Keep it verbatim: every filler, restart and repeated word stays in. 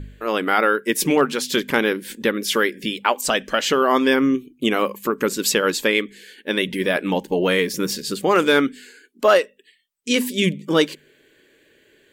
really matter. It's more just to kind of demonstrate the outside pressure on them, you know, for because of Sarah's fame, and they do that in multiple ways, and this is just one of them. But if you, like,